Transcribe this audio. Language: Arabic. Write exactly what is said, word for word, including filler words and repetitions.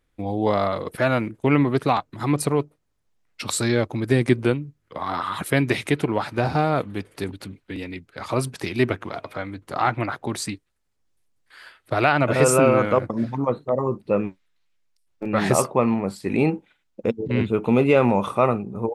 وهو فعلا كل ما بيطلع محمد ثروت شخصية كوميدية جدا، حرفيا ضحكته لوحدها بت... بت... يعني خلاص بتقلبك بقى، فاهم، بتقعك من على الكرسي. فلا انا آه، بحس لا لا ان طبعا محمد ثروت من بحس. اقوى الممثلين آه، مم. في الكوميديا مؤخرا. هو